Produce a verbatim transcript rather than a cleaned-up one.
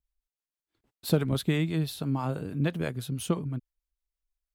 Så er det måske ikke så meget netværket som så, men